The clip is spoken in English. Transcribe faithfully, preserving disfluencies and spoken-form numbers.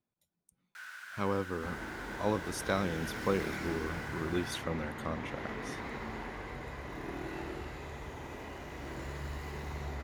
However, all of the Stallions players were released from their contracts.